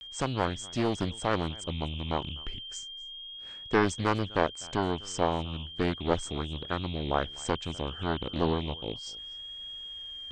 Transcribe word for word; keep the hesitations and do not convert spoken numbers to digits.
Sunrise steals in silence among the mountain peaks. There is none of that stir of song and vague rustling of animal life such as are heard at lower levels.